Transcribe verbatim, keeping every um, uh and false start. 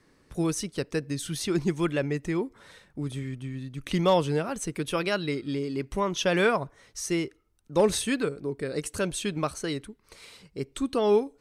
prouve aussi qu'il y a peut-être des soucis au niveau de la météo ou du, du, du climat en général, c'est que tu regardes les, les, les points de chaleur, c'est dans le sud, donc euh, extrême sud, Marseille et tout, et tout en haut,